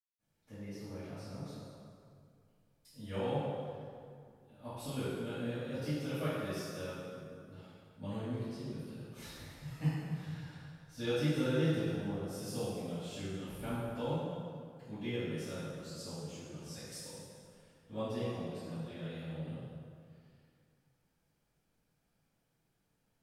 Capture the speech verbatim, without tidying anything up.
Det blir stora klasser också. Ja, absolut. Men jag, jag tittade faktiskt, man har ju mycket tid efter det. Så jag tittade lite på säsongerna tjugohundrafemton och delvis även på säsongen tjugohundrasexton. Det var en tidpunkt som jag drev igenom den.